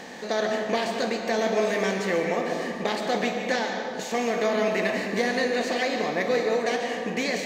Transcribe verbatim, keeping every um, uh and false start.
तर वास्तविकतालाई बोल्ने मान्छे हो म। वास्तविकतासँग डराउँदिनँ। ज्ञानेन्द्र साई भनेको एउटा देश